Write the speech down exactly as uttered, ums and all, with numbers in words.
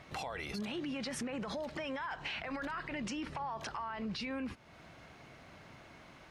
parties. Maybe you just made the whole thing up, and we're not going to default on June